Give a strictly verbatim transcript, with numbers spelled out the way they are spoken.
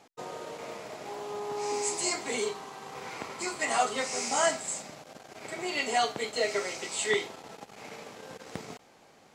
Stimpy, you've been out here for months. Come in and help me decorate the tree.